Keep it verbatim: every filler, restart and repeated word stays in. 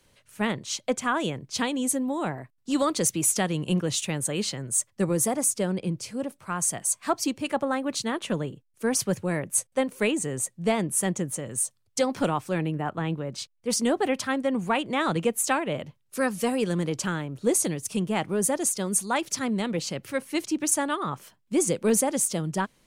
French, Italian, Chinese, and more. You won't just be studying English translations. The Rosetta Stone intuitive process helps you pick up a language naturally, first with words, then phrases, then sentences. Don't put off learning that language. There's no better time than right now to get started. For a very limited time, listeners can get Rosetta Stone's lifetime membership for fifty percent off. Visit rosetta stone dot com.